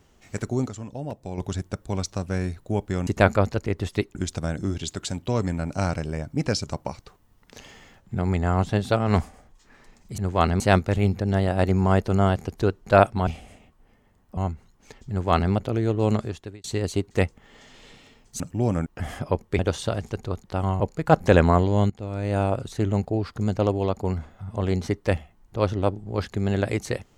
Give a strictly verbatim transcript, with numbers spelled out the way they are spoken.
Että kuinka sun oma polku sitten puolestaan vei Kuopion sitä kautta tietysti ystävän yhdistyksen toiminnan äärelle ja miten se tapahtui? No minä olen sen saanut minun vanhemman perintönä ja äidin maitona, että tuota, mä, oh, minun vanhemmat oli jo luonnonystävissä ja sitten luonnon oppidossa, että tuota, oppi katselemaan luontoa ja silloin kuusikymmentäluvulla, kun olin sitten toisella vuosikymmenellä itse